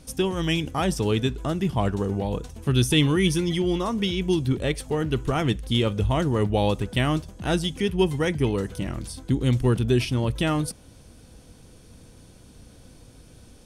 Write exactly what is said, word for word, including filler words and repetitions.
still remain isolated on the hardware wallet. For the same reason, you will not be able to export the private key of the hardware wallet account as you could with regular accounts. To import additional accounts,